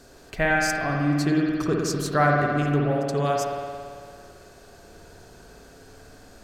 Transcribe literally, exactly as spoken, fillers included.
Cast on YouTube. Click subscribe. It means the world to us.